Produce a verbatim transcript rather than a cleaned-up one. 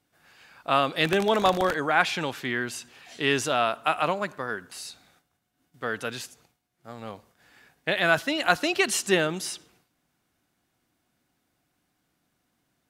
Um, and then one of my more irrational fears is uh, I, I don't like birds. Birds, I just, I don't know. And, and I think I think it stems